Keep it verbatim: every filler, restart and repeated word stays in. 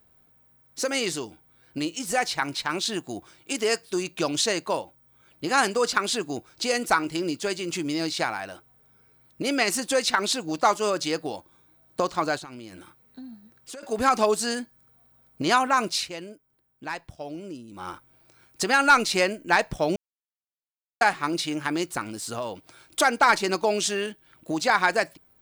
什么意思？你一直在抢强势股，一直在堆强势股。你看很多强势股今天涨停，你追进去，明天就下来了。你每次追强势股，到最后结果都套在上面了。嗯，所以股票投资，你要让钱来捧你嘛？怎么样让钱来捧？在行情还没涨的时候，赚大钱的公司股价还在